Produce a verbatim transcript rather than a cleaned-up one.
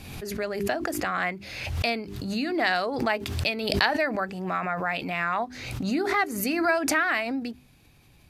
was really focused on. And you know, like any other working mama right now, you have zero time. Be-